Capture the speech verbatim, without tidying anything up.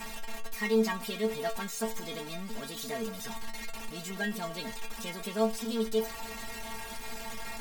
살인 장피해를 백악관 수석 부대변인은 어제 기자회견에서 미중 간 경쟁은 계속해서 책임있게